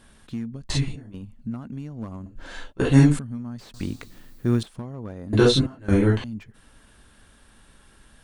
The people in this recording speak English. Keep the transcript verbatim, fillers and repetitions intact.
you but to hear me, not me alone, but him for whom I speak, who is far away and does not know your danger.